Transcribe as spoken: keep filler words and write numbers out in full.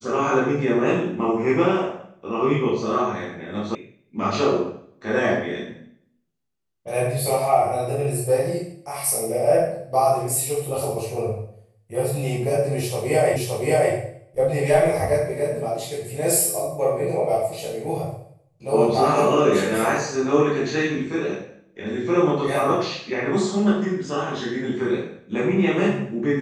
بصراحة لامين يامال موهبة رهيبة بصراحة، يعني أنا بصراحة بعشقه كلاعب يعني. اللاعب دي بصراحة أنا ده بالنسبة لي أحسن لاعب بعد ميسي شفته دخل برشلونة. يا ابني بجد مش طبيعي مش طبيعي. يا ابني بيعمل حاجات بجد، معلش كان في ناس أكبر منه ما بيعرفوش يعملوها. اللي هو هو أنت بصراحة عندك اه يعني أنا شايف. حاسس إن هو اللي كان شايل الفرقة. يعني الفرقة ما يعني بتتحركش، يعني بص هما اتنين بصراحة اللي شايلين الفرقة، لامين يامال وبدري.